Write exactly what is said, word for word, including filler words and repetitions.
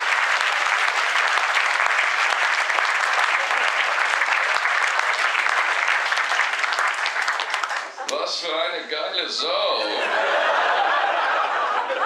Was für eine geile Sau.